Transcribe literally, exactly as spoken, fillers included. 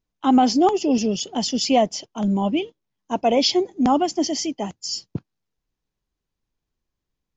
Amb els nous usos associats al mòbil, apareixen noves necessitats.